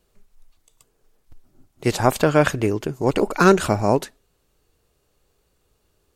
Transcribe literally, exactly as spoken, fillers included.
Dit Haftara-gedeelte wordt ook aangehaald